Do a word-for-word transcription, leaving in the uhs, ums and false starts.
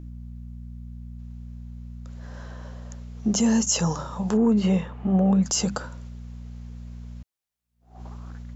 дятел вуди мультик